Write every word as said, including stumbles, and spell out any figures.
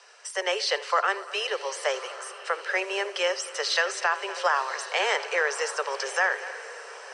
Destination for unbeatable savings, from premium gifts to show-stopping flowers and irresistible dessert.